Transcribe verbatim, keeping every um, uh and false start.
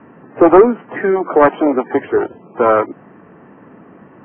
So those two collections of pictures, the